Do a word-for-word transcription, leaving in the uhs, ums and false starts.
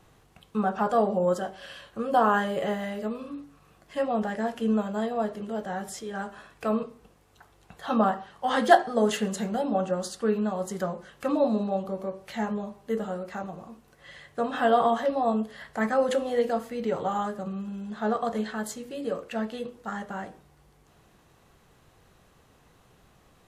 唔係拍得好好嘅啫。咁但係誒咁希望大家見諒啦，因為點都係第一次啦。咁同埋我係一路全程都係望住個 screen 啦，我知道。咁我冇望過個 cam 咯，呢度係個 cam 啊嘛。咁係咯，我希望大家會中意呢個 video 啦。咁係咯，我哋下次 video 再見，拜拜。